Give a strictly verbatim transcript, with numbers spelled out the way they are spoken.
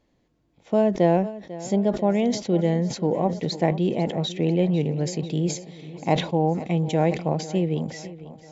Further, Singaporean students who opt to study at Australian universities at home enjoy cost savings.